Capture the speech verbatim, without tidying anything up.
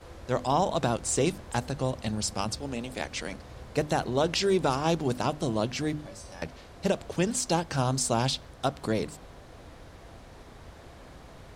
They're all about safe, ethical, and responsible manufacturing. Get that luxury vibe without the luxury price tag. Hit up quince.com slash upgrade.